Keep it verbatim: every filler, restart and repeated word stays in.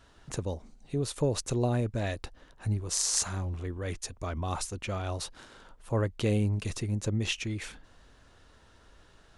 Interval. He was forced to lie abed, and he was soundly rated by Master Giles for again getting into mischief.